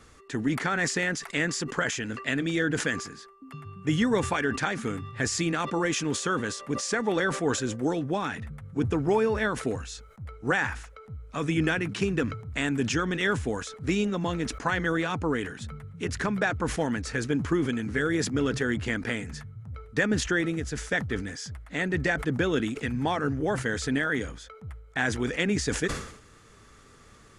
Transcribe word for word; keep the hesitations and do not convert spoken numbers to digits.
to reconnaissance and suppression of enemy air defenses. The Eurofighter Typhoon has seen operational service with several air forces worldwide, with the Royal Air Force, R A F, of the United Kingdom and the German Air Force being among its primary operators. Its combat performance has been proven in various military campaigns, demonstrating its effectiveness and adaptability in modern warfare scenarios. As with any sophisticated